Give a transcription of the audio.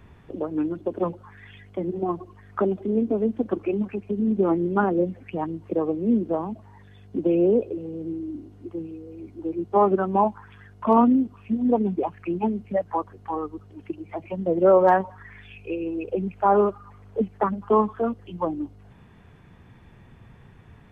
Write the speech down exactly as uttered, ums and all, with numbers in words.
Bueno, nosotros tenemos conocimiento de eso porque hemos recibido animales que han provenido de, eh, de del hipódromo con síndromes de abstinencia por, por utilización de drogas, eh, en estados espantosos y bueno,